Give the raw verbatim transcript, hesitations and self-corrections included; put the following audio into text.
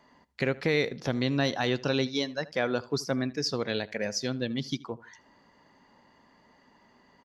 Creo que también hay, hay otra leyenda que habla justamente sobre la creación de México.